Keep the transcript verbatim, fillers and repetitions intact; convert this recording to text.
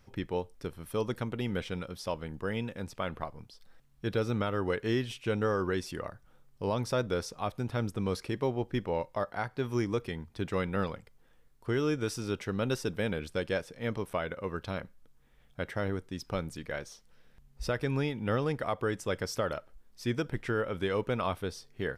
people to fulfill the company mission of solving brain and spine problems. It doesn't matter what age, gender, or race you are. Alongside this, oftentimes the most capable people are actively looking to join Neuralink. Clearly, this is a tremendous advantage that gets amplified over time. I try with these puns, you guys. Secondly, Neuralink operates like a startup. See the picture of the open office here.